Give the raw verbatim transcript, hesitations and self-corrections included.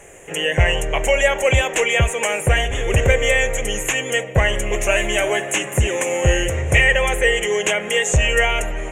Me high, a poly, a poly, a poly, and some man sign. When you pay me to me, see me quine. Who try me a wet titty, oh, eh. Never say, do you, me a shira.